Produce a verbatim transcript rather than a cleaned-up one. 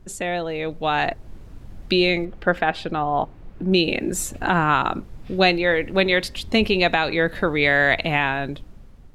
necessarily what being professional means um, when you're when you're thinking about your career and